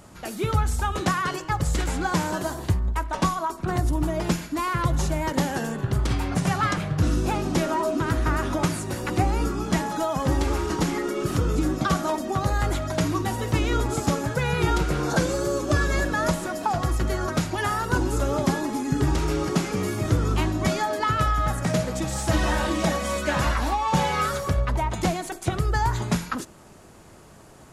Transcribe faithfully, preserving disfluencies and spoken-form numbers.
Now you are somebody else's love. After all our plans were made, now shattered. Still I can't get off my high horse. I can't let go. You are the one who makes me feel so real. Ooh, what am I supposed to do when I'm uptold you and realize that you're somebody else's guy? Hey, that day in September.